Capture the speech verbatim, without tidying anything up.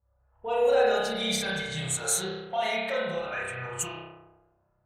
为无代德基地升级基础设施，欢迎更多的美军入驻。